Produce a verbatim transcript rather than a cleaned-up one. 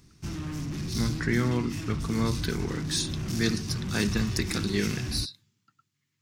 Montreal Locomotive Works built identical units.